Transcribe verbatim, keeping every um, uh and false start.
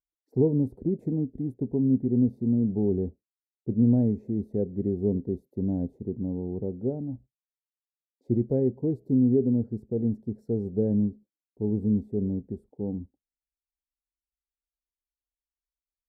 словно скрюченный приступом непереносимой боли, поднимающаяся от горизонта стена очередного урагана, черепа и кости неведомых исполинских созданий, полузанесенные песком.